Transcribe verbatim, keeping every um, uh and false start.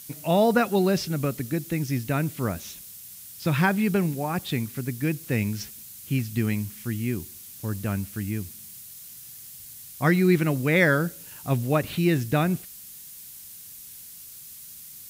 all that will listen about the good things he's done for us. So have you been watching for the good things he's doing for you or done for you? Are you even aware of what he has done?